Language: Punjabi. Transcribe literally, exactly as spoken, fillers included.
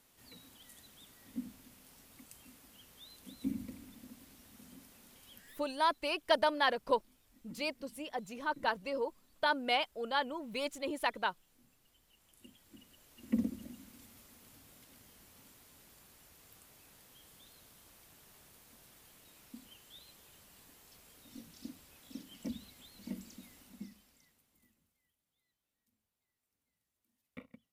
ਫੁੱਲਾਂ 'ਤੇ ਕਦਮ ਨਾ ਰੱਖੋ! ਜੇ ਤੁਸੀਂ ਅਜਿਹਾ ਕਰਦੇ ਹੋ ਤਾਂ ਮੈਂ ਉਨ੍ਹਾਂ ਨੂੰ ਵੇਚ ਨਹੀਂ ਸਕਦਾ!